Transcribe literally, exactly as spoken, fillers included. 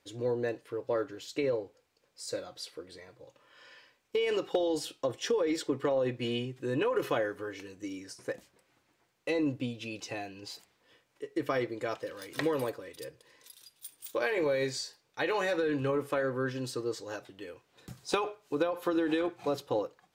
is more meant for larger scale setups, for example. And the poles of choice would probably be the notifier version of these, the N B G tens, if I even got that right. More than likely I did. But anyways, I don't have a notifier version, so this will have to do. So, without further ado, let's pull it.